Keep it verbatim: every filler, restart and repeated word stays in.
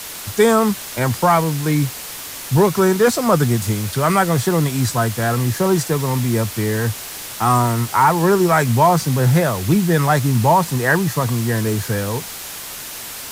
them and probably Brooklyn. There's some other good teams, too. I'm not going to shit on the East like that. I mean, Philly's still going to be up there. Um, I really like Boston, but hell, we've been liking Boston every fucking year and they failed.